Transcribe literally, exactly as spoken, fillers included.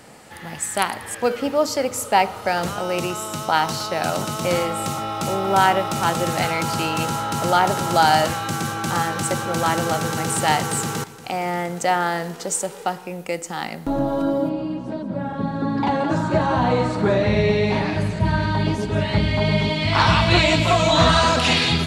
my sets. What people should expect from a ladies' splash show is a lot of positive energy, a lot of love. Um, so I put a lot of love in my sets, and um, just a fucking good time. And the sky is gray.